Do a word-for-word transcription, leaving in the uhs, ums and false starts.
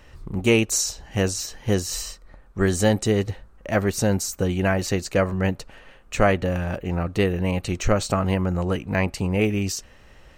Gates has has resented ever since the United States government tried to, you know, did an antitrust on him in the late nineteen eighties.